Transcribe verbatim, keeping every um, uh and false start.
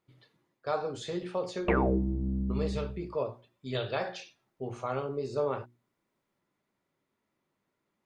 Cada ocell fa el seu niu, només el picot i el gaig ho fan el mes de maig.